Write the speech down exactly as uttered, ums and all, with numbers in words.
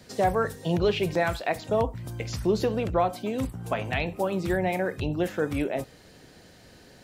ever English Exams Expo, exclusively brought to you by nine point oh niner English Review and